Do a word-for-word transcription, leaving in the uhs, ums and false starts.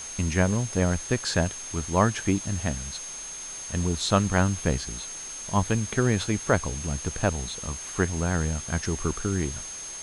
In general, they are thick-set, with large feet and hands, and with sun-browned faces, often curiously freckled like the petals of Fritillaria atropurpurea.